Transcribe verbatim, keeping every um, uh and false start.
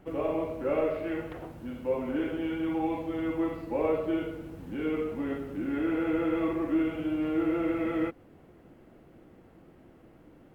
Нам спящим избавление милостное в спасе мертвых первенец.